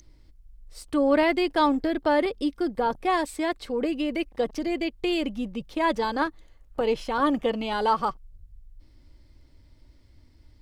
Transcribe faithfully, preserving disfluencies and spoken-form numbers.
स्टोरै दे काउंटर पर इक गाह्कै आसेआ छोड़े गेदे कचरे दे ढेर गी दिक्खेआ जाना परेशान करने आह्‌ला हा।